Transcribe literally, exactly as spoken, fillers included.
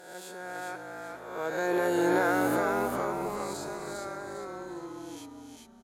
وبنينا